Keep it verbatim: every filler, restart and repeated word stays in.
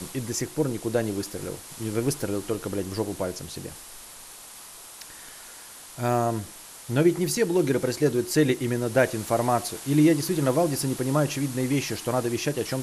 И до сих пор никуда не выстрелил. Выстрелил только, блядь, в жопу пальцем себе. Но ведь не все блогеры преследуют цели именно дать информацию. Или я действительно в Валдисе не понимаю очевидные вещи, что надо вещать о чем-то